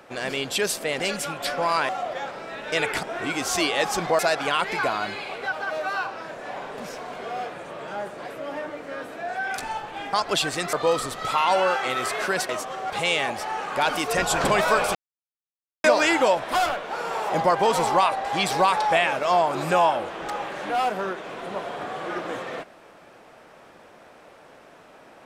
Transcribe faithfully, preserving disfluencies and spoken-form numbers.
I mean, just fan things he tried in a. You can see Edson Barboza inside the octagon. Accomplishes into Barboza's power and his crisp his hands. Got the attention of Tony Ferguson. Illegal. And Barboza's rocked. He's rocked bad. Oh no. Not hurt. Come on.